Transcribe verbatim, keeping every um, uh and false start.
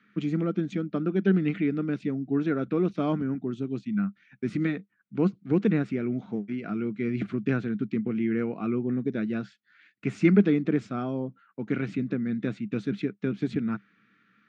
muchísimo la atención, tanto que terminé inscribiéndome hacia un curso y ahora todos los sábados me doy un curso de cocina. Decime, ¿vos, vos tenés así algún hobby, algo que disfrutes hacer en tu tiempo libre o algo con lo que te hayas, que siempre te haya interesado o que recientemente así te, obsesio- te obsesionaste?